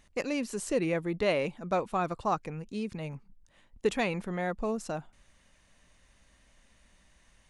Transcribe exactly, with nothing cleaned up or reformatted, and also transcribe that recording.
It leaves the city every day about five o'clock in the evening. The train for Mariposa.